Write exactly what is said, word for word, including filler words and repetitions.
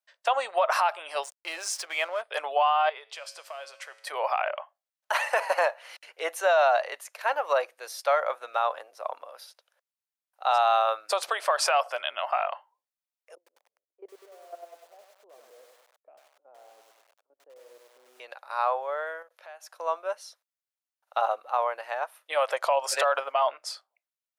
Tell me what Hocking Hills is to begin with, and why it justifies a trip to Ohio. it's uh, it's kind of like the start of the mountains, almost. Um, so it's pretty far south then in Ohio. It's uh, past Columbus. Uh, let's say an hour past Columbus. Um, hour and a half. You know what they call the but start it, of the mountains?